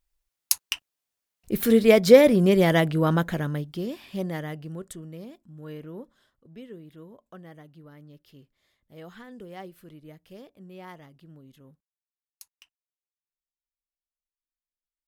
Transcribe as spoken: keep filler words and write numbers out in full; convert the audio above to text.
Iburi rĩa Njeri nĩ rĩa rangi wa makara maingĩ, hena rangi mũtune, mwerũ, mbirũirũ, ona rangi wa nyeki. Nayo handũ ya iburi rĩake nĩ ya rangi mũirũ.